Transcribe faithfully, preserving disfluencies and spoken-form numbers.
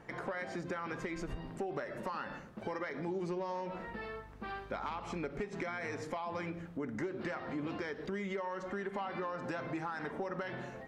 crashes down and takes a fullback, fine. Quarterback moves along. The option, the pitch guy is following with good depth. You look at three yards, three to five yards depth behind the quarterback.